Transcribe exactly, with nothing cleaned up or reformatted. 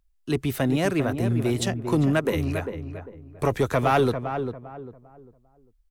L'Epifania è arrivata invece con una belga, proprio a cavallo